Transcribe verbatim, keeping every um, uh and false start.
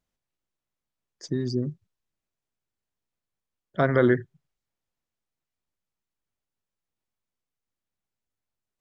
Sí, sí, ándale.